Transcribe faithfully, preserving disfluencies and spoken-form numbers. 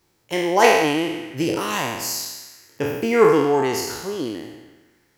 enlightening the eyes. The fear of the Lord is clean.